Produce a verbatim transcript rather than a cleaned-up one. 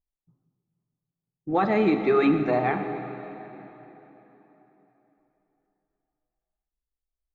What are you doing there?